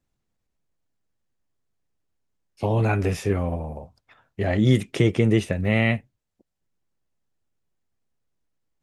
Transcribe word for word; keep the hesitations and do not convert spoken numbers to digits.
そうなんですよ。いや、いい経験でしたね。